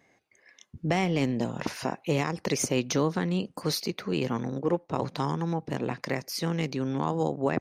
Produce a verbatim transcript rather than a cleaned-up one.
Behlendorf e altri sei giovani costituirono un gruppo autonomo per la creazione di un nuovo web